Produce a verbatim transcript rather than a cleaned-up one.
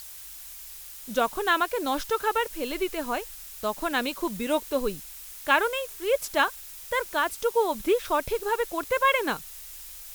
যখন আমাকে নষ্ট খাবার ফেলে দিতে হয় তখন আমি খুব বিরক্ত হই কারণ এই ফ্রিজটা তার কাজটুকু অবধি সঠিকভাবে করতে পারে না!